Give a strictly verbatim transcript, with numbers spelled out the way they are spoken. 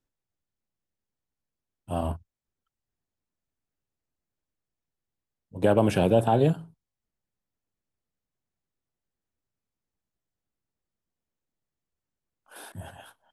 اه. وجايبه مشاهدات عاليه.